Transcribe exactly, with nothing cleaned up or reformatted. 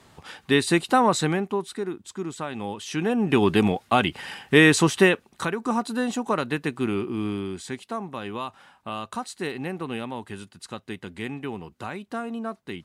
で石炭はセメントをつける作る際の主燃料でもあり、えー、そして火力発電所から出てくる石炭灰はあかつて粘土の山を削って使っていた原料の代替になってい